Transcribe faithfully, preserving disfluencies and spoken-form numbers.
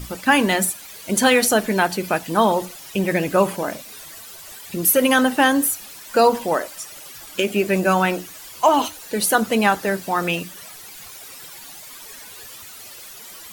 with kindness and tell yourself you're not too fucking old and you're going to go for it. If you've been sitting on the fence, go for it. If you've been going, oh, there's something out there for me,